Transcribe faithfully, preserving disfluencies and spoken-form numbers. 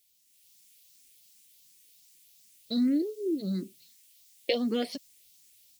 Hum, eu gosto